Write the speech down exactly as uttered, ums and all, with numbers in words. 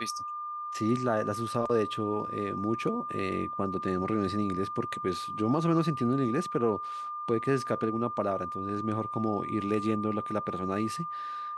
Listo. Sí, la, la has usado de hecho eh, mucho eh, cuando tenemos reuniones en inglés porque pues yo más o menos entiendo el inglés, pero puede que se escape alguna palabra, entonces es mejor como ir leyendo lo que la persona dice